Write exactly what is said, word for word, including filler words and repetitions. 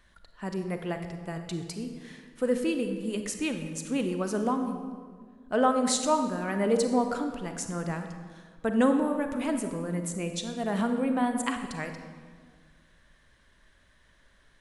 Had he neglected that duty? For the feeling he experienced really was a longing. A longing stronger and a little more complex, no doubt, but no more reprehensible in its nature than a hungry man's appetite.